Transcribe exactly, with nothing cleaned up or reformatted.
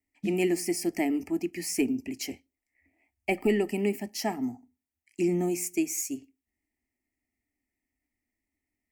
e nello stesso tempo di più semplice. È quello che noi facciamo, il noi stessi.